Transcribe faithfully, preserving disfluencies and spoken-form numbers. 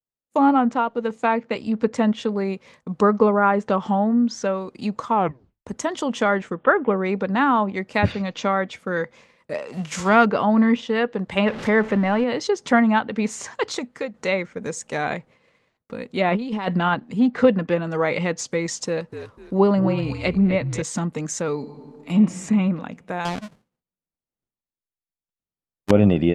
fun on top of the fact that you potentially burglarized a home. So you caught a potential charge for burglary, but now you're catching a charge for uh, drug ownership and pa paraphernalia. It's just turning out to be such a good day for this guy. But yeah, he had not, he couldn't have been in the right headspace to willingly admit to something so insane like that. What an idiot.